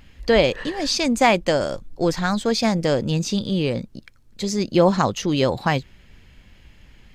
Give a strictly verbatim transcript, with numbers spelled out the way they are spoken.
对，因为现在的我常常说，现在的年轻艺人就是有好处也有坏处。